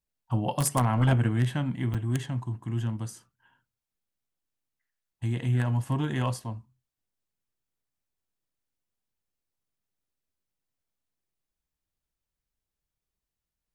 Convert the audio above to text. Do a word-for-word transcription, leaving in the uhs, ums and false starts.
هو اصلا عاملها بريفيشن ايفالويشن كونكلوجن بس. هي هي المفروض ايه اصلا؟